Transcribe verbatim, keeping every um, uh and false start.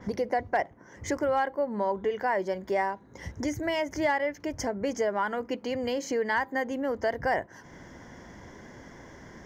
नदी के तट पर शुक्रवार को मॉक ड्रिल का आयोजन किया, जिसमें एस डी आर एफ के छब्बीस जवानों की टीम ने शिवनाथ नदी में उतरकर